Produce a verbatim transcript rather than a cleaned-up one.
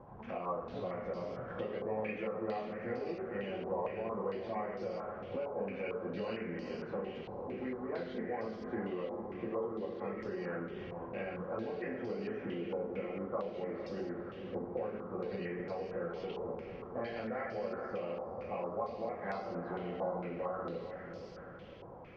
Uh, but uh, but going to jump out in the field, and uh, one of the ways I uh, welcome them for joining me. And so we, we actually wanted to uh, to go to a country and and, and look into an issue that uh, we felt was really important for the Canadian healthcare system, and, and that was uh, uh, what what happens in the farm environment.